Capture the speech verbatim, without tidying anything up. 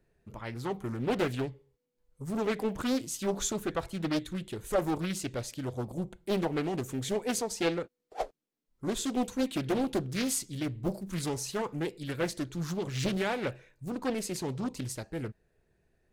Par exemple, le mot d'avion. Vous l'aurez compris, si Oxo fait partie de mes tweaks favoris, c'est parce qu'il regroupe énormément de fonctions essentielles. Le second tweak de mon top dix, il est beaucoup plus ancien, mais il reste toujours génial. Vous le connaissez sans doute, il s'appelle